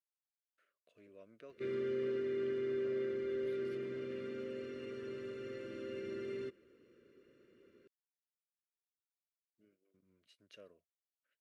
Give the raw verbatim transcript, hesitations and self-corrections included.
거의 완벽히 음, 음, 진짜로.